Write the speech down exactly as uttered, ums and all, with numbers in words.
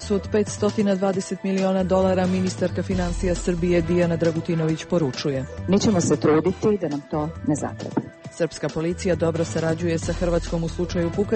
Od petsto dvadeset miliona dolara ministarka financija Srbije Dijana Dragutinović poručuje. Mi ćemo se truditi da nam to ne zatreba. Srpska policija dobro sarađuje sa Hrvatskom u slučaju Pukar